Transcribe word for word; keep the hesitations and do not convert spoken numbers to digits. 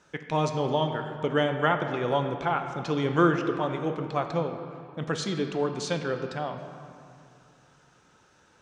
It paused no longer, but ran rapidly along the path until he emerged upon the open plateau and proceeded toward the center of the town.